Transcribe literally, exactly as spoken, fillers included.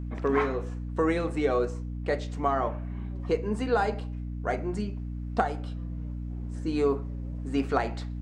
For reals. For real, Zeos. Catch you tomorrow. Hitting the like, writing the tyke. See you, the flight.